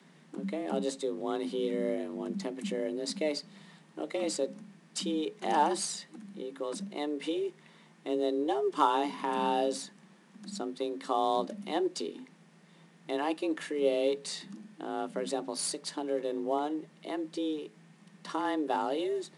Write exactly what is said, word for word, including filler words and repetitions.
Okay, I'll just do one heater and one temperature in this case. Okay, so T S equals M P, and then NumPy has something called empty. And I can create, uh, for example, six hundred one empty time values